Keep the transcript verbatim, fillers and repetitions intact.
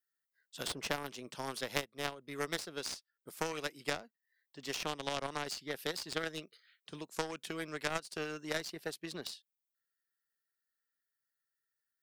So some challenging times ahead. Now, it would be remiss of us, before we let you go, to just shine a light on A C F S. Is there anything to look forward to in regards to the A C F S business?